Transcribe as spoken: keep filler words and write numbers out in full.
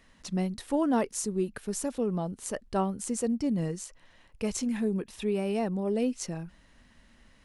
It meant four nights a week for several months at dances and dinners, getting home at three a m or later.